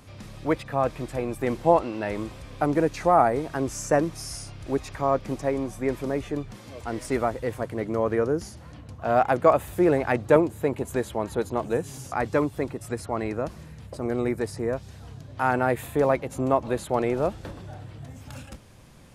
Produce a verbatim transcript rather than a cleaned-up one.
which card contains the important name. I'm going to try and sense which card contains the information and see if I, if I can ignore the others. Uh, I've got a feeling I don't think it's this one, so it's not this. I don't think it's this one either, so I'm going to leave this here. And I feel like it's not this one either.